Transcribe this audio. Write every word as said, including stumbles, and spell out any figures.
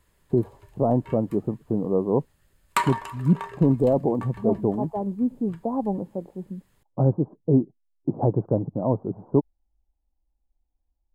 bis zweiundzwanzig Uhr fünfzehn oder so. Mit siebzehn Werbeunterbrechungen. Ich sagen, wie viel Werbung ist dazwischen? Und es ist, ey, ich halte das gar nicht mehr aus. Es ist so